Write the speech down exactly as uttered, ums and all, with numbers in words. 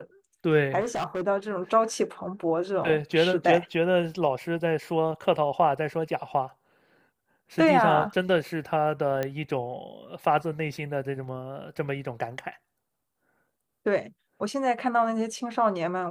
还对是想回到这种朝气蓬勃这对，种觉得觉时代。觉得老师在说客套话，在说假话，实际上对呀，真的是他的一种发自内心的这么这么一种感慨。对，我现在看到那些青少年们